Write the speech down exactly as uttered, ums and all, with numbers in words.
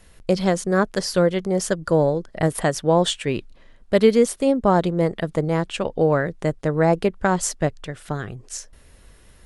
It has not the sordidness of gold, as has Wall Street, but it is the embodiment of the natural ore that the ragged prospector finds.